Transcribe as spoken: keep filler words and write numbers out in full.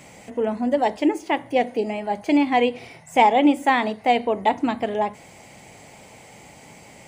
පුළුවන්. හොඳ වචන ශක්තියක් තියෙනවා. මේ වචනේ හරි සැර නිසා අනිත් අය පොඩ්ඩක් මකරලා